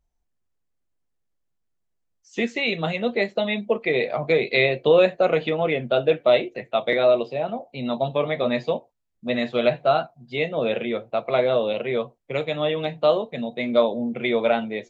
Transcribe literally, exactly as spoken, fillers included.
Sí, sí, imagino que es también porque, ok, eh, toda esta región oriental del país está pegada al océano y no conforme con eso, Venezuela está lleno de ríos, está plagado de ríos. Creo que no hay un estado que no tenga un río grande